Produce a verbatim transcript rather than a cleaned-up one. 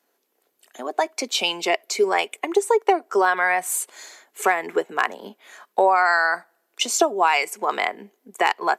I would like to change it to like, I'm just like their glamorous friend with money, or just a wise woman that lets